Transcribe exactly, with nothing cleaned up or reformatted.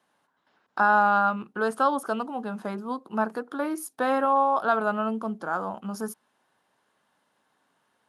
Am, lo he estado buscando como que en Facebook Marketplace, pero la verdad no lo he encontrado. No sé si